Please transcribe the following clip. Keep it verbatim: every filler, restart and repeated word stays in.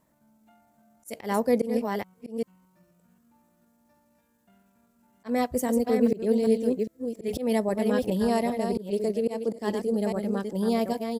इसे अलाउ कर देंगे। अब मैं आपके सामने कोई भी वीडियो ले लेती हूँ। देखिए मेरा वाटर मार्क नहीं आ रहा, मैं प्ले करके भी आपको दिखा देती हूँ। मेरा वाटर मार्क नहीं आएगा।